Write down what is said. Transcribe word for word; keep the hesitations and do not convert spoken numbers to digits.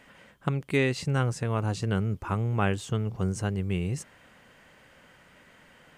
함께 신앙생활 하시는 박말순 권사님이